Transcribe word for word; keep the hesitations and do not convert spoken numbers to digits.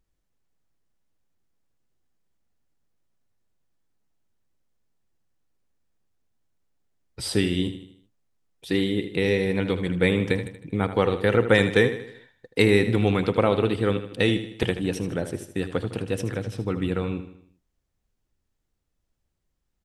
Sí, sí, eh, en el dos mil veinte me acuerdo que de repente, eh, de un momento para otro dijeron, hey, tres días sin clases. Y después los tres días sin clases se volvieron